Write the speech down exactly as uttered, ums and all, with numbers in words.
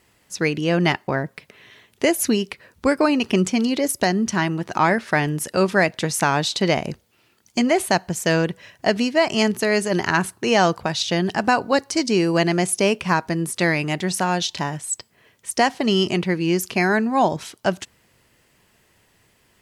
Radio Network. This week, we're going to continue to spend time with our friends over at Dressage Today. In this episode, Aviva answers an Ask the L question about what to do when a mistake happens during a dressage test. Stephanie interviews Karen Rolfe of